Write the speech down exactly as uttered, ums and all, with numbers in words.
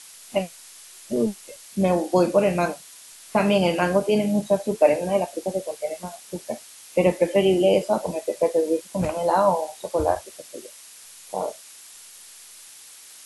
me voy por el mango. También el mango tiene mucho azúcar, es una de las frutas que contiene más azúcar, pero es preferible eso a comerte, preferible comer un helado o un chocolate, qué sé yo, ¿sabes?